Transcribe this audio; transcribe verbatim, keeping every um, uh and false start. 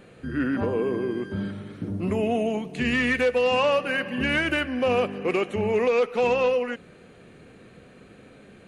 Nous qui des bras, des pieds, des mains, de tout le corps.